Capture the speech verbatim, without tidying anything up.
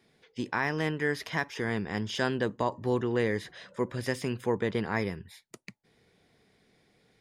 The islanders capture him and shun the Baudelaires for possessing forbidden items.